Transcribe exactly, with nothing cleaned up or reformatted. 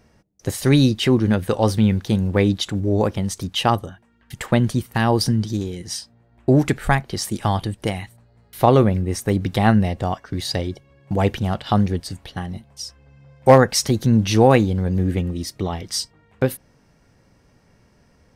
The three children of the Osmium King waged war against each other for twenty thousand years, all to practice the art of death. Following this, they began their Dark Crusade, wiping out hundreds of planets. Oryx taking joy in removing these blights, but